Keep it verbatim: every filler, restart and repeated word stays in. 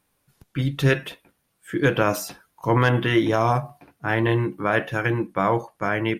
bietet für das kommende Jahr einen weiteren Bauch-Beine